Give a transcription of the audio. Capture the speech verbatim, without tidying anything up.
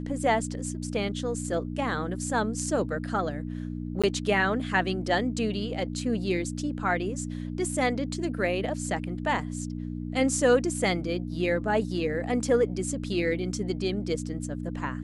possessed a substantial silk gown of some sober color, which gown, having done duty at two years' tea parties, descended to the grade of second best, and so descended year by year until it disappeared into the dim distance of the past.